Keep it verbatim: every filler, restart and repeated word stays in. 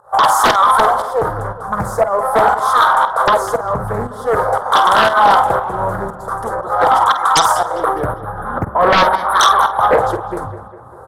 My salvation, my salvation, my salvation. All I need to do is let you be my Savior. All I need to do is let you be.